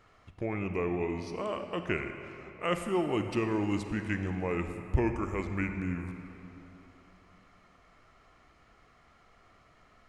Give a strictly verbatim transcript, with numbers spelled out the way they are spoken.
disappointed I was. Uh, okay, I feel like generally speaking in life, poker has made me